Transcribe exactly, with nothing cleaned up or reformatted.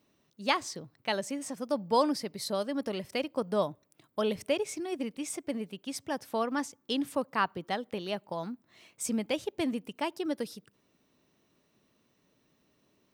Γεια σου! Καλώς ήρθες σε αυτό το bonus επεισόδιο με τον Λευτέρη Κοντό. Ο Λευτέρης είναι ο ιδρυτής της επενδυτικής πλατφόρμας inforcapital τελεία com, συμμετέχει επενδυτικά και μετοχικά